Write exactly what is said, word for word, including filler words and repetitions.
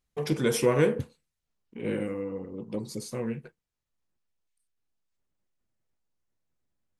toutes les soirées. Et, euh, donc, c'est ça, oui.